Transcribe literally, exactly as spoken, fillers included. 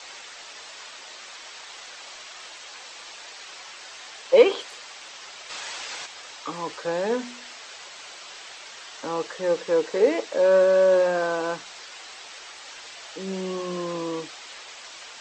Echt? Okay. Okay, okay, okay. Äh, hm